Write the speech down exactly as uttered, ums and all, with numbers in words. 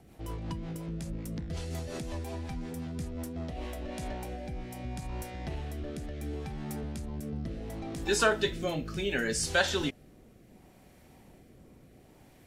This Arctic Foam cleaner is specially